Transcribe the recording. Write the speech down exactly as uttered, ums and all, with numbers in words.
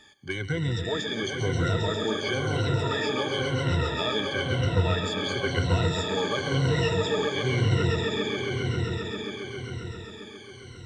The opinions voiced in this program are for general informational only, not intended to provide specific advice or recommendations for any individual.